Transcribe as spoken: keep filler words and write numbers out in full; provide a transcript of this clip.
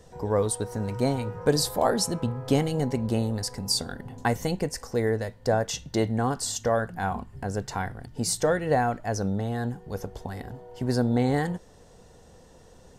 grows within the gang. But as far as the beginning of the game is concerned, I think it's clear that Dutch did not start out as a tyrant. He started out as a man with a plan. He was a man